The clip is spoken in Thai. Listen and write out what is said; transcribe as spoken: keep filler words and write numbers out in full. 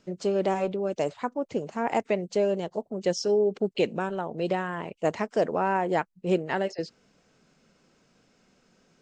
แอดเวนเจอร์ได้ด้วย แต่ถ้าพูดถึงถ้าแอดเวนเจอร์เนี่ยก็คงจะสู้ภูเก็ตบ้านเราไม่ได้ แต่ถ้าเกิดว่าอยากเห็นอะไรสวย